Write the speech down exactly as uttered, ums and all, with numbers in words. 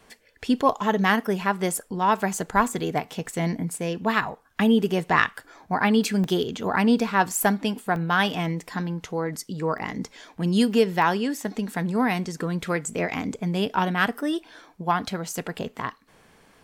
people automatically have this law of reciprocity that kicks in and say, wow, I need to give back, or I need to engage, or I need to have something from my end coming towards your end. When you give value, something from your end is going towards their end, and they automatically want to reciprocate that.